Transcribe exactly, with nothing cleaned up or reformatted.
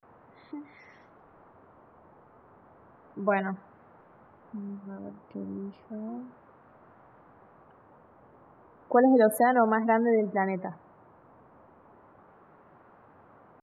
Bueno, a ver qué dijo. ¿Cuál es el océano más grande del planeta?